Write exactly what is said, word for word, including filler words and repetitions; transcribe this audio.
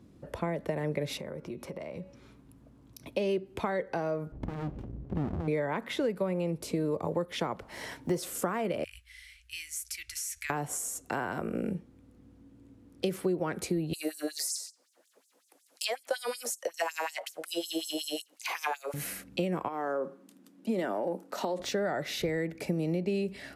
the part that I'm going to share with you today. A part of, we are actually going into a workshop this Friday, is to discuss um, if we want to use anthems that we have in our, you know, culture, our shared community,